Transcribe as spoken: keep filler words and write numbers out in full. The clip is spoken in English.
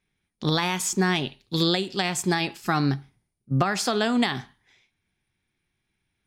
last night, late last night from Barcelona.